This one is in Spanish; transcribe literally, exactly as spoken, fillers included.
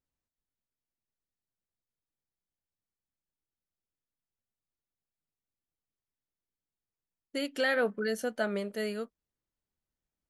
Sí, claro, por eso también te digo.